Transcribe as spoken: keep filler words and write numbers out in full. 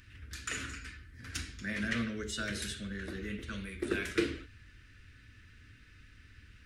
Man, I don't know which size this one is. They didn't tell me exactly.